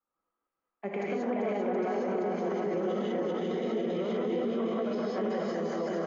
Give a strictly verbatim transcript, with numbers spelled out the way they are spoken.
Aquesta